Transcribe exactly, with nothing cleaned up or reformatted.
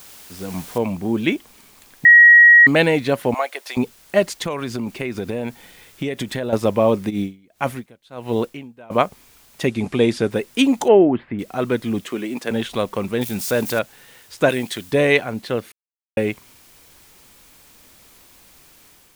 Mpombuli, manager for marketing at Tourism K Z N, here to tell us about the Africa Travel Indaba taking place at the Inkosi Albert Luthuli International Convention Center starting today until Thursday.